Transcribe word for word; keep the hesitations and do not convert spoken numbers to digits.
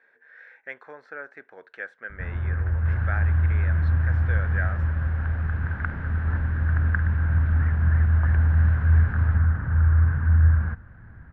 En konservativ podcast med mig, Ronny Berggren, som kan stödjas.